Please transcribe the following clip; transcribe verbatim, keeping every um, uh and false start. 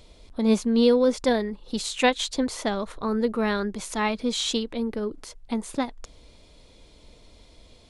When his meal was done, he stretched himself on the ground beside his sheep and goats and slept.